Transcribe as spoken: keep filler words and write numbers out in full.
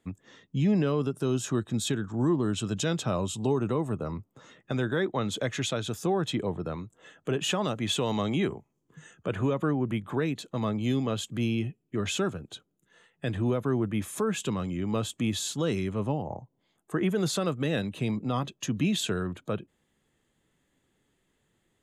You know that those who are considered rulers of the Gentiles lord it over them, and their great ones exercise authority over them, but it shall not be so among you. But whoever would be great among you must be your servant, and whoever would be first among you must be slave of all. For even the Son of Man came not to be served, but